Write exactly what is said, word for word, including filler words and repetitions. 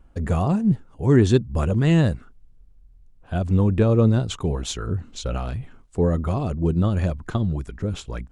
A god, or is it but a man?" "Have no doubt on that score, sir," said I, "for a god would not have come with a dress like